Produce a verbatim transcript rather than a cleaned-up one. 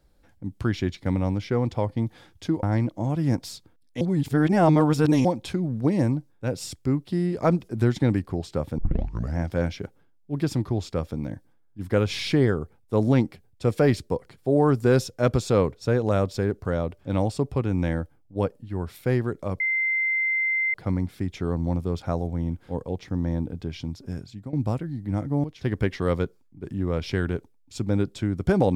Appreciate you coming on the show and talking to our audience. And we very now want to win that spooky. I'm, there's going to be cool stuff in there. I'm going to half-ass you. We'll get some cool stuff in there. You've got to share the link to Facebook for this episode. Say it loud, say it proud, and also put in there what your favorite upcoming feature on one of those Halloween or Ultraman editions is. You going butter? You not going? Take a picture of it that you uh, shared it. Submit it to the pinball